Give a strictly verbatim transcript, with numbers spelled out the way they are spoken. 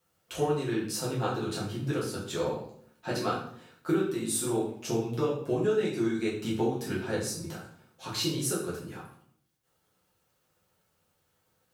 토니를 선임하기도 참 힘들었었죠. 하지만 그럴 때일수록 좀 더 본연의 교육에 디보트를 하였습니다. 확신이 있었거든요.